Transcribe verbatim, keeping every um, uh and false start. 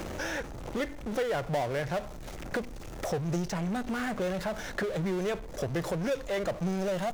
ไม่ไม่อยากบอกเลยครับคือผมดีใจมากๆเลยนะครับคือไอวิวเนี่ยผมเป็นคนเลือกเองกับมือเลยครับ